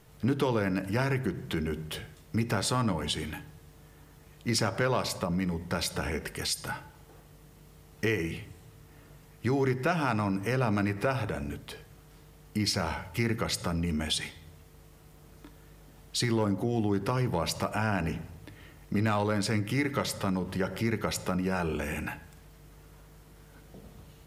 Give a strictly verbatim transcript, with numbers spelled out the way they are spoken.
Nyt olen järkyttynyt, mitä sanoisin. Isä, pelasta minut tästä hetkestä. Ei. Juuri tähän on elämäni tähdännyt. Isä, kirkasta nimesi. Silloin kuului taivaasta ääni. Minä olen sen kirkastanut ja kirkastan jälleen.